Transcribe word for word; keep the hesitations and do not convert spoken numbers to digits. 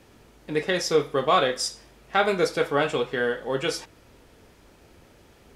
In the case of robotics, having this differential here, or just